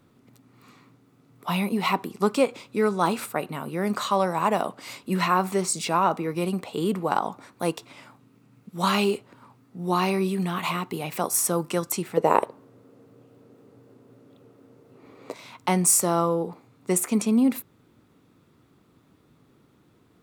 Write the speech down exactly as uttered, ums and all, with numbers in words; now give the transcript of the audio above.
Why aren't you happy? Look at your life right now. You're in Colorado. You have this job. You're getting paid well. Like, why, why are you not happy? I felt so guilty for that. And so this continued.